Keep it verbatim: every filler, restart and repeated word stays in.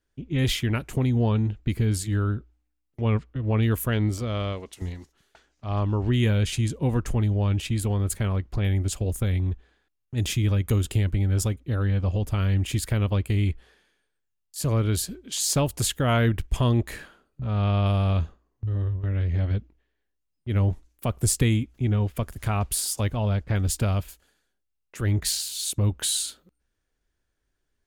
ish. You're not twenty-one because you're one of one of your friends. Uh, what's her name? Uh, Maria. She's over twenty-one. She's the one that's kind of like planning this whole thing, and she like goes camping in this like area the whole time. She's kind of like a so it is self-described punk. Uh, where, where did I have it? You know, fuck the state. You know, fuck the cops. Like all that kind of stuff. Drinks, smokes.